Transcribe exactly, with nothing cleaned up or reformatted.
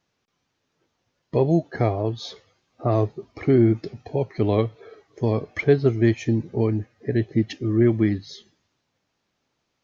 Bubble cars have proved popular for preservation on heritage railways.